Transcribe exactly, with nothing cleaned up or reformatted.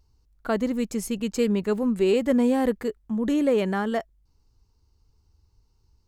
கதிர்வீச்சு சிகிச்சை மிகவும் வேதனையா இருக்கு, முடியல என்னால.